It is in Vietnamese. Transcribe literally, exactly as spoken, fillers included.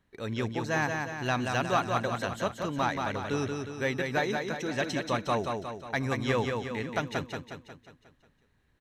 Ở nhiều quốc gia làm gián đoạn hoạt động sản xuất, thương mại và đầu tư, gây đứt gãy các chuỗi giá trị toàn cầu, ảnh hưởng nhiều đến tăng trưởng.